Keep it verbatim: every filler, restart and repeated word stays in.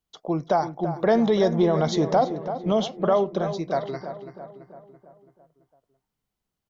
Escoltar, comprendre i admirar una ciutat no és prou transitar-la.